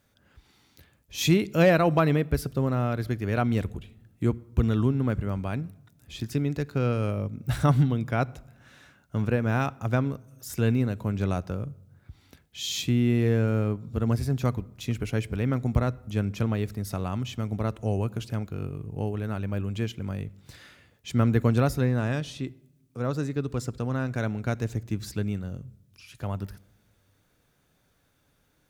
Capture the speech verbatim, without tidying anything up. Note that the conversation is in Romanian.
Și ăia erau banii mei pe săptămâna respectivă. Era miercuri. Eu până luni nu mai primeam bani și țin minte că am mâncat în vremea aia, aveam slănină congelată și rămăsesem ceva cu cincisprezece-șaisprezece lei. Mi-am cumpărat gen cel mai ieftin salam și mi-am cumpărat ouă, că știam că ouăle na, le mai lungești, le mai... Și mi-am decongelat slănina aia și vreau să zic că după săptămâna aia în care am mâncat efectiv slănină și cam atât